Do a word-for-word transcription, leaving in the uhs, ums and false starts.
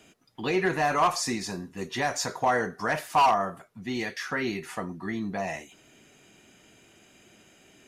Later that offseason, the Jets acquired Brett Favre via trade from Green Bay.